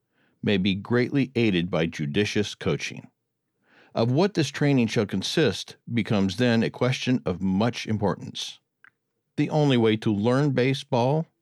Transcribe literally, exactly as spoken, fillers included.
may be greatly aided by judicious coaching. Of what this training shall consist becomes then a question of much importance. The only way to learn baseball